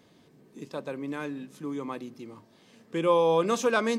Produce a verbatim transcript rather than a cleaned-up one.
esta terminal fluvio-marítima. Pero no solamente